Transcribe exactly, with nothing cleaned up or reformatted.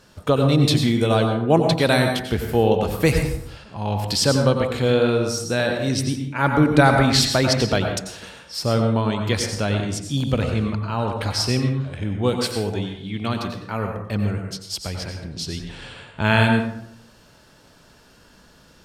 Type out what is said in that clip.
I've got an interview that I want to get out before the fifth of December because there is the Abu Dhabi space debate. So my guest today is Ibrahim Al-Qasim, who works for the United Arab Emirates Space Agency. And